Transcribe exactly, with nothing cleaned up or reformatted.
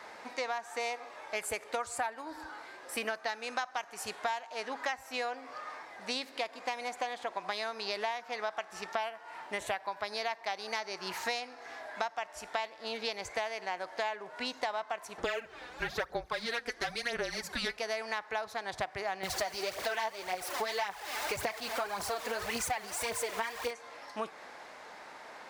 va a ser el sector salud, sino también va a participar educación, D I F, que aquí también está nuestro compañero Miguel Ángel, va a participar nuestra compañera Karina de DIFEN, va a participar en Bienestar de la doctora Lupita, va a participar nuestra compañera, que también agradezco, y hay que dar un aplauso a nuestra, a nuestra directora de la escuela que está aquí con nosotros, Brisa Lice Cervantes. Muy